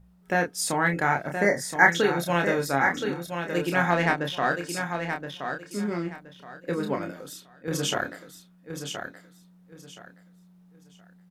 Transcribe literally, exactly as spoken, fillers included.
that Soren got a fish. Actually, it was one of those. Um, Actually, it was one of those. Like you know how they have the sharks. Like you know how they have the sharks. Mm-hmm. It was one of those. It was a shark. It was a shark. It was a shark. It was a shark.